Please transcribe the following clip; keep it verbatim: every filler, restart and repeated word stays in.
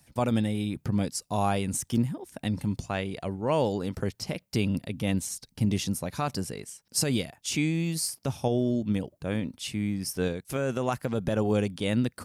Vitamin E promotes eye and skin health and can play a role in protecting against conditions like heart disease. So yeah, choose the whole milk. Don't choose the, for the lack of a better word again, the